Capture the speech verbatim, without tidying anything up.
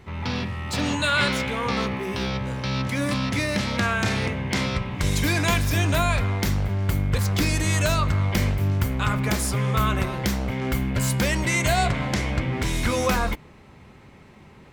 Tonight's gonna be a good, good night. Tonight, tonight, let's get it up. I've got some money, let's spend it up. Go out.